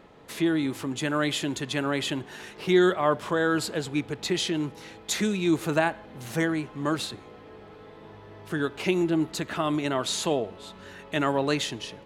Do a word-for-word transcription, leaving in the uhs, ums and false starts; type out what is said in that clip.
fear you from generation to generation. Hear our prayers as we petition to you for that very mercy, for your kingdom to come in our souls, in our relationships.